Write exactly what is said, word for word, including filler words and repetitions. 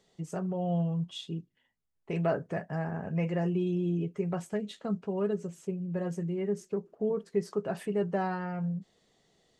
Monte, tem ba- ta- a Negrali, tem bastante cantoras assim brasileiras que eu curto, que eu escuto. A filha da